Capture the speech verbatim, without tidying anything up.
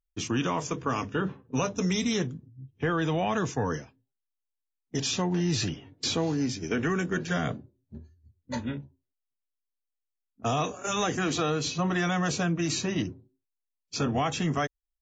Just read off the prompter. Let the media carry the water for you. It's so easy. So easy. They're doing a good job. Mm-hmm. Uh, like there's uh, somebody on M S N B C said watching